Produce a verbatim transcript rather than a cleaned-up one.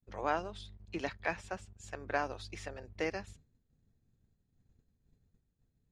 robados, y las casas, sembrados y sementeras